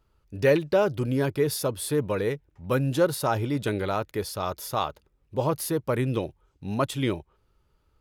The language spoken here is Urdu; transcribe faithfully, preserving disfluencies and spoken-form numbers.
ڈیلٹا دنیا کے سب سے بڑے بنجر ساحلی جنگلات کے ساتھ ساتھ بہت سے پرندوں، مچھلیوں